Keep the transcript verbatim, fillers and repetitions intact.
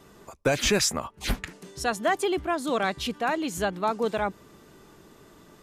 Это честно. Создатели «Прозора» отчитались за два года работы.